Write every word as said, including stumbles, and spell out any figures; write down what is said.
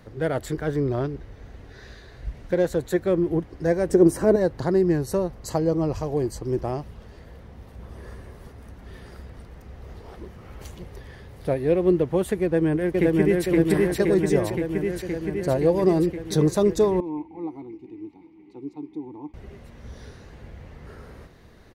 내일 아침까지는. 그래서 지금 내가 지금 산에 다니면서 촬영을 하고 있습니다. 자, 여러분들 보시게 되면 이렇게 되면 이렇게 되면 길이 최고 있죠. 자, 요거는 정상 쪽으로 올라가는 길입니다. 정상 쪽으로.